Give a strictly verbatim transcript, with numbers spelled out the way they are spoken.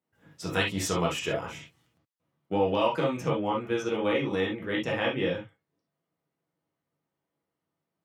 So thank you so much, Josh. Well, welcome to One Visit Away, Lynn. Great to have you.